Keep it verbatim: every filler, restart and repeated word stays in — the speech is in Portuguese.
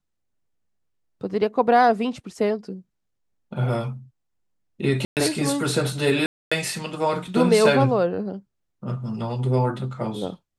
Poderia cobrar vinte por cento. Aham. E que esse Penso quinze por muito. cento dele é em cima do valor que tu Do meu recebe. valor. Aham. Aham, não do valor da causa. Não.